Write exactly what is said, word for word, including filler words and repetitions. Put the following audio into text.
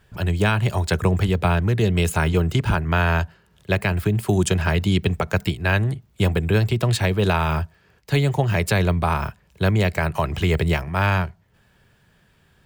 อนุญาตให้ออกจากโรงพยาบาลเมื่อเดือนเมษายนที่ผ่านมาและการฟื้นฟูจนหายดีเป็นปกตินั้นยังเป็นเรื่องที่ต้องใช้เวลาเธอยังคงหายใจลำบากและมีอาการอ่อนเพลียเป็นอย่างมาก